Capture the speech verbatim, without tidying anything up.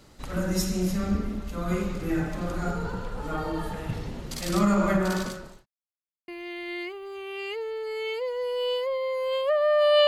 Por la distinción que hoy me otorga Raúl Frey. Enhorabuena.